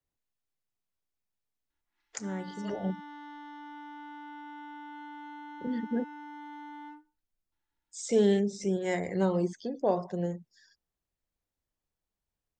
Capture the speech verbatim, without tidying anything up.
Ai, que bom. Sim, sim, é. Não, isso que importa, né?